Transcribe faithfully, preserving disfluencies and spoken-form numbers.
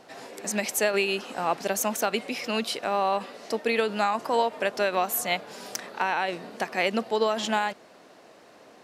sme chceli, alebo teraz som chcela vypichnúť tú prírodu naokolo, preto je vlastne aj taká jednopodlažná.